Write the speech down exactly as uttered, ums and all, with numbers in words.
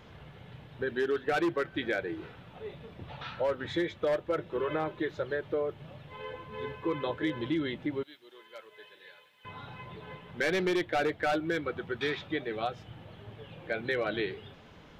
में बेरोजगारी बढ़ती जा रही है और विशेष तौर पर कोरोना के समय तो जिनको नौकरी मिली हुई थी वो भी बेरोजगार होते चले जा रहे हैं। मैंने मेरे कार्यकाल में मध्य प्रदेश के निवास करने वाले